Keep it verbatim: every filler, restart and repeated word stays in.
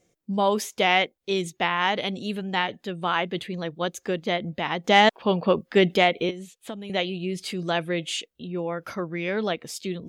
most debt is bad, and even that divide between like what's good debt and bad debt, quote unquote good debt is something that you use to leverage your career, like a student